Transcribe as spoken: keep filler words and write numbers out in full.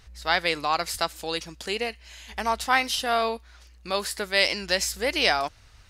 So I have a lot of stuff fully completed, and I'll try and show most of it in this video.